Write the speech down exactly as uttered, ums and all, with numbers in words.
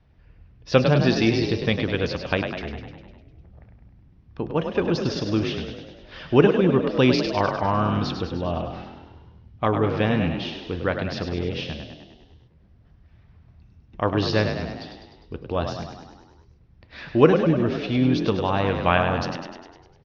Sometimes it's easy to think of it as a pipe dream. But what if it was the solution? What if we replaced our arms with love, our revenge with reconciliation, our resentment with blessing? What if we refused the lie of violence